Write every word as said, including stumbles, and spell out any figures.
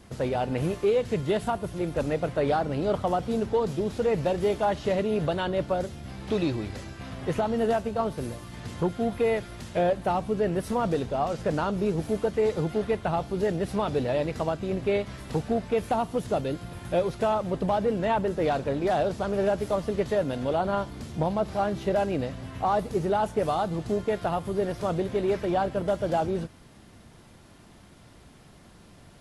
तैयार नहीं, एक जैसा तस्लीम करने पर तैयार नहीं और खवातीन को दूसरे दर्जे का शहरी बनाने पर तुली हुई है। इस्लामी नजरियाती काउंसिल ने हुकूके तहफ़्फ़ुज़ निस्वां बिल का, और इसका नाम भी हुकूकते हुकूके तहफ़्फ़ुज़ निस्वां बिल है, यानी खवातीन के हुकूक के तहफ़्फ़ुज़ का बिल, उसका मुतबादिल नया बिल तैयार कर लिया है। और इस्लामी नजरियाती काउंसिल के चेयरमैन मौलाना मोहम्मद खान शिरानी ने आज इजलास के बाद हुकूक के तहफ़्फ़ुज़ निस्वां बिल के लिए तैयार करदा तजावीज़